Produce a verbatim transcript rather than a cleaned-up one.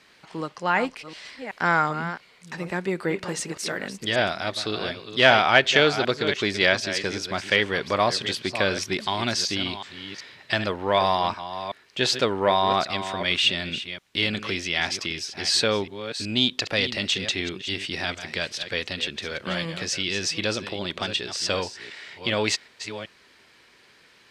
look like, um, I think that'd be a great place to get started. Yeah, absolutely. Yeah, I chose the book of Ecclesiastes because it's my favorite, but also just because the honesty and the raw, just the raw information in Ecclesiastes is so neat to pay attention to if you have the guts to pay attention to it, right? Because he is, he doesn't pull any punches. So, you know, we